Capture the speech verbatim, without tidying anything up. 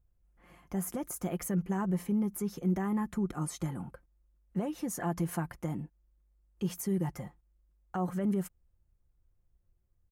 Das letzte Exemplar befindet sich in deiner Tut-Ausstellung. Welches Artefakt denn? Ich zögerte. Auch wenn wir